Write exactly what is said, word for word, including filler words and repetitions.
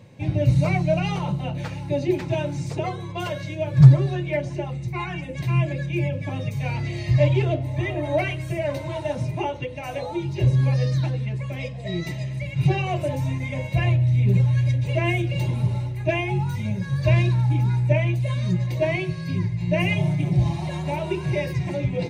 You deserve it all because you've done so much. You have proven yourself time and time again, Father God. And you have been right there with us, Father God. And we just want to tell you thank you. Hallelujah. Thank you. Thank you. Thank you. Thank you. Thank you. Thank you. Thank you. God, we can't tell you